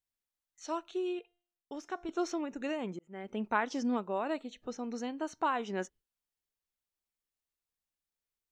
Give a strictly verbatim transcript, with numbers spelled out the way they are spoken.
Só que os capítulos são muito grandes, né? Tem partes no agora que, tipo, são duzentas páginas.